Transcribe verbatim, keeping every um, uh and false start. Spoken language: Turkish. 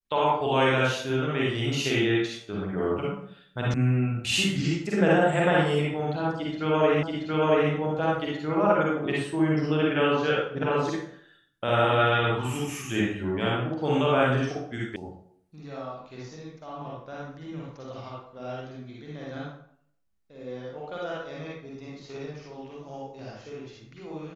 daha kolaylaştığını ve yeni şeylere çıktığını gördüm. Hani bir şey biriktirmeden hemen yeni content getiriyorlar, yeni getiriyorlar, yeni content getiriyorlar ve bu eski oyuncuları birazcık birazcık ee, huzursuz ediyor. Yani bu konuda bence çok büyük bir bu. Ya kesinlikle, ama ben bir noktada hak verdiğim gibi, neden? Ee, o kadar emek ve de- söylemiş olduğun o, ya şöyle bir şey, bir oyun